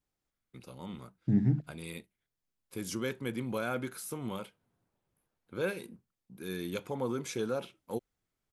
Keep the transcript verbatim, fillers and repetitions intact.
tamam mı? Hı hı. Hani tecrübe etmediğim bayağı bir kısım var ve e, yapamadığım şeyler